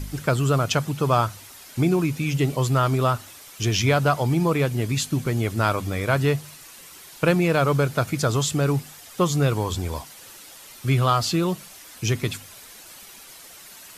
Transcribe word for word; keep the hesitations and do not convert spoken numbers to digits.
Prezidentka Zuzana Čaputová minulý týždeň oznámila, že žiada o mimoriadne vystúpenie v Národnej rade. Premiéra Roberta Fica zo Smeru to znervóznilo. Vyhlásil, že keď v